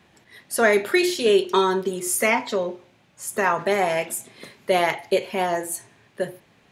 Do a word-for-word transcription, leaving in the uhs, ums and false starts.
So I appreciate on these satchel style bags that it has the